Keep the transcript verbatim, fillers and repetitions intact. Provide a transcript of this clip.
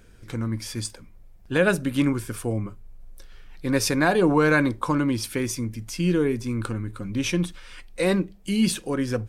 economic system. Let us begin with the former. In a scenario where an economy is facing deteriorating economic conditions and is or is about